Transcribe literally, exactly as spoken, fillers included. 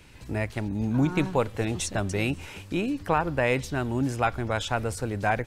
né, que é muito ah, importante também. E, claro, da Edna Nunes lá com a Embaixada Solidária,